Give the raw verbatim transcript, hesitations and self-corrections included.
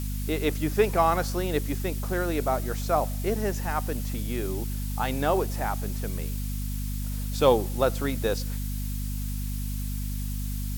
If you think honestly and if you think clearly about yourself, it has happened to you. I know it's happened to me. So let's read this.